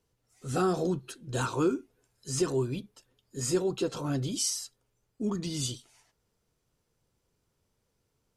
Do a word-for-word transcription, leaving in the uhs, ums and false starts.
vingt route d'Arreux, zéro huit, zéro quatre-vingt-dix Houldizy